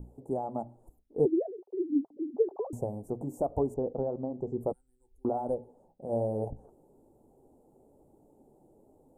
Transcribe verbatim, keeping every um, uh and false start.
si chiama, eh, nel senso, chissà poi se realmente si farà inoculare eh,